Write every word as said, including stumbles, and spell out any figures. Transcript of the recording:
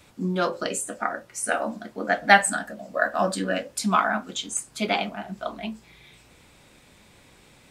no place to park. So like, well, that, that's not going to work. I'll do it tomorrow, which is today when I'm filming.